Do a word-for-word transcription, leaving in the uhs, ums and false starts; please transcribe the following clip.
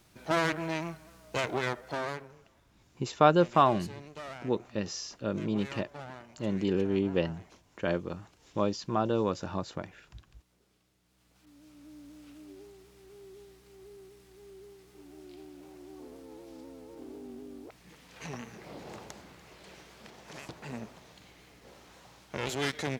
pardoning that we're pardoned. His father found work as a minicab and delivery van driver, while his mother was a housewife. As we conclude